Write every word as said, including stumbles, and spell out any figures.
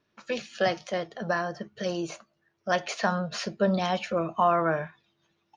reflected about the place like some supernatural aura.